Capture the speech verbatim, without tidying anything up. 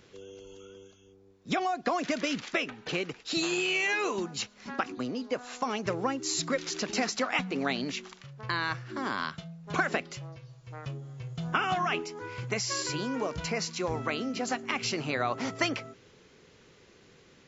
You're going to be big, kid. Huge! But we need to find the right scripts to test your acting range. Aha. Perfect. All right. This scene will test your range as an action hero. Think